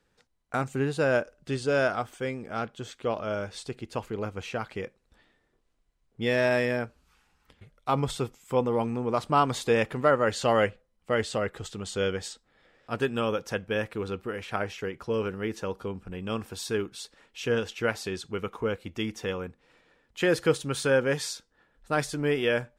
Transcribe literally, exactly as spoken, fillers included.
And for dessert, dessert, I think I just got a sticky toffee leather shacket. Yeah, yeah. I must have phoned the wrong number. That's my mistake. I'm very, very sorry. Very sorry, customer service. I didn't know that Ted Baker was a British high street clothing retail company known for suits, shirts, dresses with a quirky detailing. Cheers, customer service. It's nice to meet you.